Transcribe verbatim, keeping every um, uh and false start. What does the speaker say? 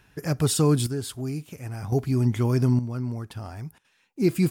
episodes this week, and I hope you enjoy them one more time. If you